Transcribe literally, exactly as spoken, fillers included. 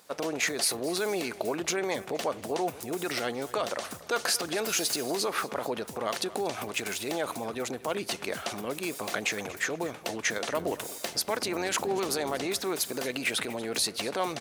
Сотрудничает с вузами и колледжами по подбору и удержанию кадров. Так, студенты шести вузов проходят практику в учреждениях молодежной политики. Многие по окончании учебы получают работу. Спортивные школы взаимодействуют с педагогическим университетом